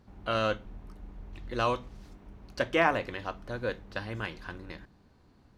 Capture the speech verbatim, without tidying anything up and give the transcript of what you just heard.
เออแล้วจะแก้อะไรกันไหมครับถ้าเกิดจะให้ใหม่อีกครั้งนึงเนี่ย